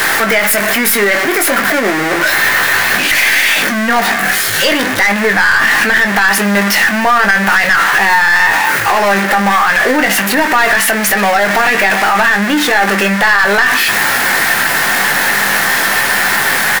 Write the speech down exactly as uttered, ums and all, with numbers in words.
kun tiedät, sä kysyy, että mitä sieltä kuuluu? No, erittäin hyvää. Mähän pääsin nyt maanantaina ää, aloittamaan uudessa työpaikassa, missä me ollaan jo pari kertaa vähän vihjailtukin täällä.